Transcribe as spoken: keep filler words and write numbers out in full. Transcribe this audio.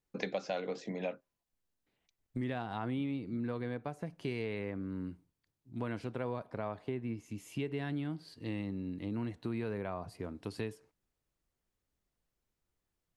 ¿No te pasa algo similar? Mira, a mí lo que me pasa es que, mm, bueno, yo traba- trabajé diecisiete años en, en un estudio de grabación. Entonces,